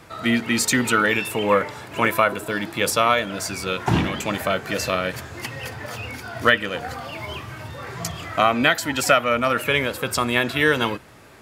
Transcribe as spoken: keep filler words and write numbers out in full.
These, these tubes are rated for twenty-five to thirty P S I, and this is a you know twenty-five P S I regulator. Um, next, we just have another fitting that fits on the end here, and then we'll